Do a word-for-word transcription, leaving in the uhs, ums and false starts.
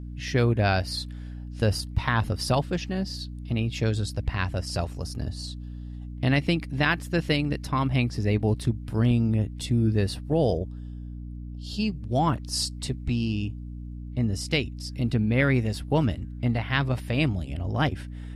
showed us this path of selfishness, and he shows us the path of selflessness. And I think that's the thing that Tom Hanks is able to bring to this role. He wants to be in the States and to marry this woman and to have a family and a life.